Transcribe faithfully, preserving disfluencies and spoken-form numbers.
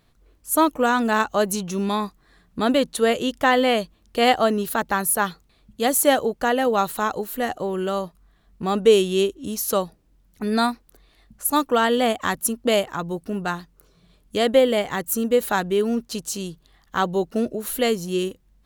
Sankloa nga odi jumo mobetue ikale ke oni fatansa. Yese ukale wafa ufle olo mobeye iso. No sankloa le atin kpe abokun ba. Yebele atin befa bewun tchitchi abokun ufle vie